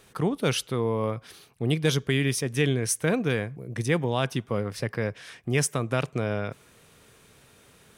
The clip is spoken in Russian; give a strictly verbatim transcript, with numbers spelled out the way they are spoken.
Круто, что у них даже появились отдельные стенды, где была, типа, всякая нестандартная